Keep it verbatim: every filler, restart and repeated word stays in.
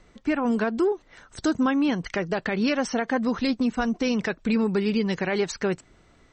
В первом году, в тот момент, когда карьера сорокадвухлетней Фонтейн как прима-балерины королевского